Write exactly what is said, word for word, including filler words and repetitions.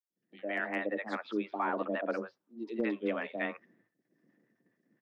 to be fair, Hendon kind of squeezed by a little bit, but it was it didn't do anything.